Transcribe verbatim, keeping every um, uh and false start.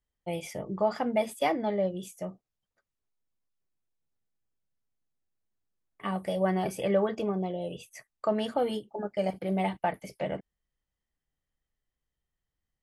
Eso. Gohan Bestia no lo he visto. Ah, ok, bueno, sí, lo último no lo he visto. Con mi hijo vi como que las primeras partes, pero